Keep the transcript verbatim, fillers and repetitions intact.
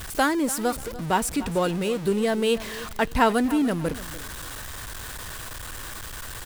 پاکستان اس وقت باسکٹ بال میں دنیا میں اٹھاونویں نمبر